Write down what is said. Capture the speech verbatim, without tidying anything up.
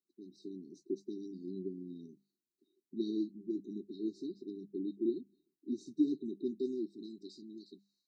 personas que estaban ahí de, de, de como cabezas en la película, y sí tiene como que un tono diferente, o sea, no va a ser